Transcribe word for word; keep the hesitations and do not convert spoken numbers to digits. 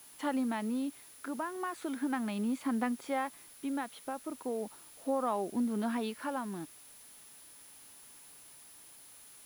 सालिमानि गोबां मासुल होनांनायनि सानदांथिया बिमा बिफाफोरखौ हराव उन्दुनो हायै खालामो।